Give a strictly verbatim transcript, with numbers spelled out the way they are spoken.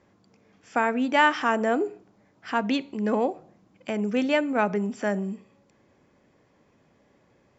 Faridah Hanum Habib Noh and William Robinson